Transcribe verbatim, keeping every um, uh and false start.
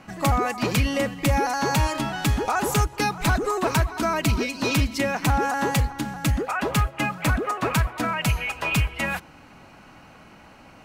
करिले प्यार अशोक के फगुआ करी इजहार